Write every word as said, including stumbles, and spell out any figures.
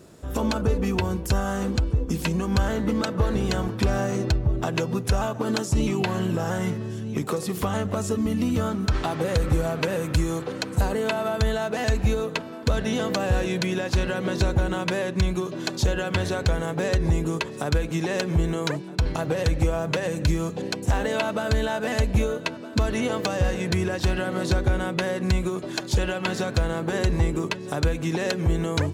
For my baby one time, if you no mind, be my Bonnie, I'm Clyde. I double tap when I see you online, because you find past a million. I beg you, I beg you, sorry, I beg you. Body on fire, you be like Shadrach, Meshach, and Abednego. Shadrach, Meshach, and Abednego. I beg you, let me know. I beg you, I beg you, sorry, I beg you. Body on fire, you be like Shadrach, Meshach, and Abednego. Shadrach, Meshach, and Abednego. I beg you, let me know.